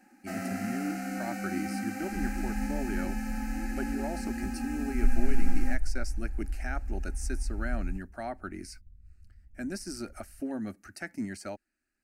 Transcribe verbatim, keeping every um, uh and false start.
into new properties. You're building your portfolio, but you're also continually avoiding the excess liquid capital that sits around in your properties. And this is a form of protecting yourself